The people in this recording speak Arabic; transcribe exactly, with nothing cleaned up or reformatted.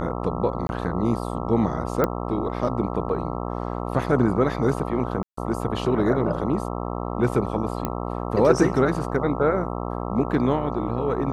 طبقني خميس جمعه سبت والحد مطبقين. فاحنا بالنسبه لنا احنا لسه في يوم الخميس، لسه في الشغل جاي يوم الخميس لسه نخلص فيه. انتوا فوقت زي الكرايسيس كمان ده ممكن نقعد اللي هو ايه